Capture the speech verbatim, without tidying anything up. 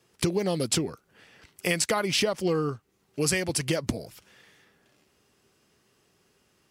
to win on the tour. And Scottie Scheffler was able to get both.